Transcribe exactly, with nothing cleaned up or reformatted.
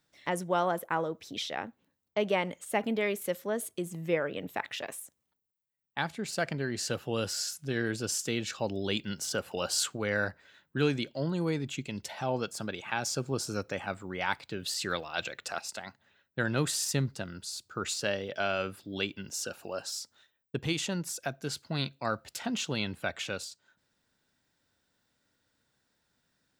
as well as alopecia. Again, secondary syphilis is very infectious. After secondary syphilis, there's a stage called latent syphilis, where really the only way that you can tell that somebody has syphilis is that they have reactive serologic testing. There are no symptoms per se of latent syphilis. The patients at this point are potentially infectious,